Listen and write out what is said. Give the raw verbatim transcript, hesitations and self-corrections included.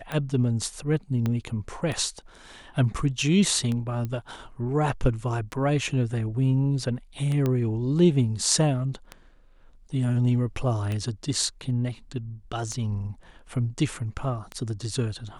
abdomens threateningly compressed and producing by the rapid vibration of their wings an aerial living sound, the only reply is a disconnected buzzing from different parts of the deserted